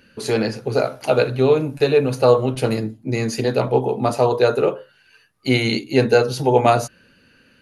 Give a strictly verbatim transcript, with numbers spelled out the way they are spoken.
opciones. O sea, a ver, yo en tele no he estado mucho, ni en, ni en cine tampoco, más hago teatro, y, y en teatro es un poco más